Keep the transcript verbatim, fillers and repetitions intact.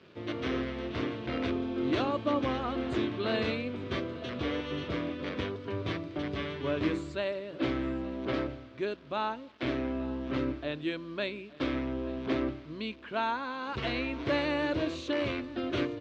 You're the one to blame. Well, you said goodbye and you made me cry. Ain't that a shame?